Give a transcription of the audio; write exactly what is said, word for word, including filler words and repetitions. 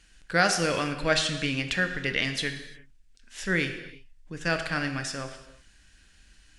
Graslow, on the question being interpreted, answered, "Three, without counting myself."